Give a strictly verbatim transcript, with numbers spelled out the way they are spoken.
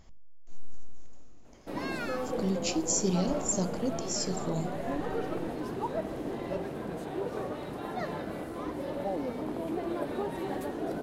включить сериал закрытый сезон.